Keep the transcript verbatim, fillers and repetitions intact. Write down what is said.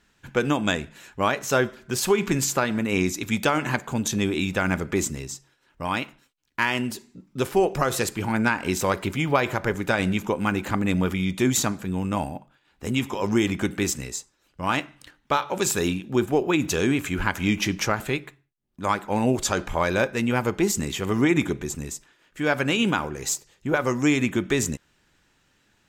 but not me, right? So the sweeping statement is, if you don't have continuity, you don't have a business, right? And the thought process behind that is like, if you wake up every day and you've got money coming in, whether you do something or not, then you've got a really good business, right? But obviously with what we do, if you have YouTube traffic, like on autopilot, then you have a business. You have a really good business. If you have an email list, you have a really good business.